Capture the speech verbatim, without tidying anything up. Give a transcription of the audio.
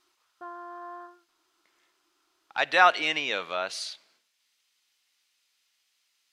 I doubt any of us